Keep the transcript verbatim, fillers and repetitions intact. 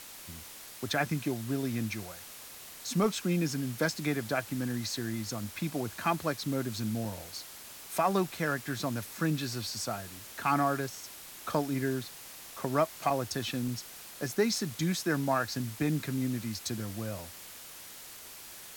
which I think you'll really enjoy. Smokescreen is an investigative documentary series on people with complex motives and morals. Follow characters on the fringes of society, con artists, cult leaders, corrupt politicians, as they seduce their marks and bend communities to their will.